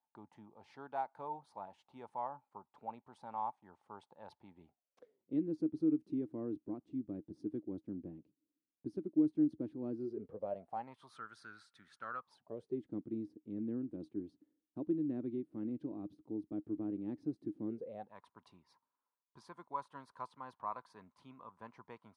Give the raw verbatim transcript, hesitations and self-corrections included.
Go to assure.co slash TFR for twenty percent off your first S P V. And this episode of T F R is brought to you by Pacific Western Bank. Pacific Western specializes in providing financial services to startups, growth stage companies, and their investors, helping to navigate financial obstacles by providing access to funds and expertise. Pacific Western's customized products and team of venture banking